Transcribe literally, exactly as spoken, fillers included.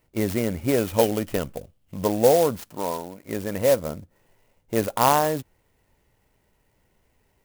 is in his holy temple. The Lord's throne is in heaven. His eyes